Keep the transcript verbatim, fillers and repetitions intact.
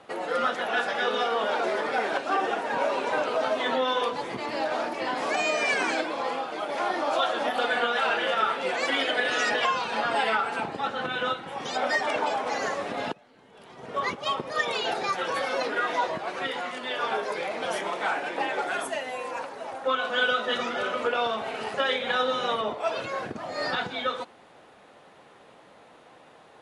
Bueno, pero el número seis graduado, así lo